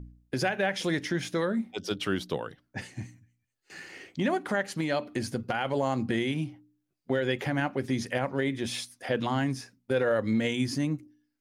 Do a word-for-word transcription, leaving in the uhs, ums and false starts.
Is that actually a true story? It's a true story. You know what cracks me up is the Babylon Bee, where they come out with these outrageous headlines that are amazing.